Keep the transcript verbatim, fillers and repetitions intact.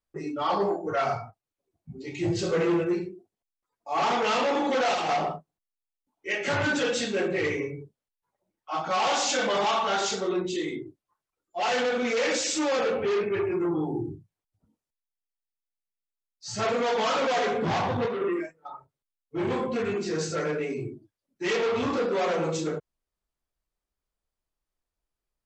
ఈ నామము కూడా లిఖించబడి ఉన్నది. ఆ నామము కూడా ఎక్కడి నుంచి వచ్చిందంటే ఆకాశ మహాకాశము నుంచి ఆయనకు యేసు అని పేరు పెట్టినవు. సర్వమానవాడి పాపము నుండి ఆయన విముక్తుడిని చేస్తాడని దేవదూత ద్వారా వచ్చిన